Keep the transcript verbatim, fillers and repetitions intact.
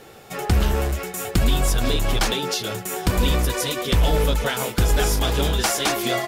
Need to make it major. Need to take it over ground, cause that's my only savior.